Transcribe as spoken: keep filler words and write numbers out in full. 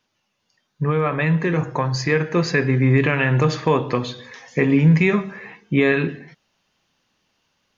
Nuevamente los conciertos se dividieron en dos fotos: el indio y el